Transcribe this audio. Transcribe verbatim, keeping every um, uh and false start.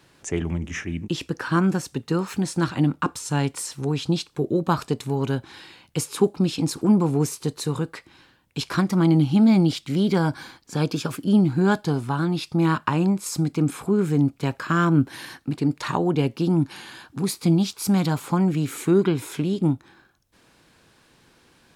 Zählungen geschrieben. Ich bekam das Bedürfnis nach einem Abseits, wo ich nicht beobachtet wurde. Es zog mich ins Unbewusste zurück. Ich kannte meinen Himmel nicht wieder. Seit ich auf ihn hörte, war nicht mehr eins mit dem Frühwind, der kam, mit dem Tau, der ging, wusste nichts mehr davon, wie Vögel fliegen.